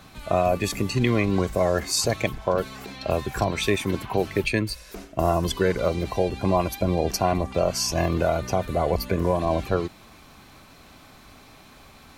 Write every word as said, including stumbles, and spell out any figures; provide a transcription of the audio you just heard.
Uh, just continuing with our second part of the conversation with Nicole Kitchens. Uh, it was great of Nicole to come on and spend a little time with us and uh, talk about what's been going on with her.